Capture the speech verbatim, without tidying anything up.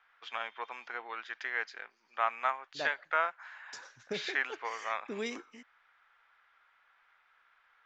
না, আমি প্রথম থেকে বলছি, ঠিক আছে? রান্না হচ্ছে দেখ একটা শিল্প। রা- তুই